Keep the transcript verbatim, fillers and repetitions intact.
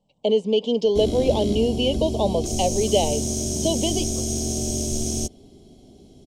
and is making delivery on new vehicles almost every day. So visit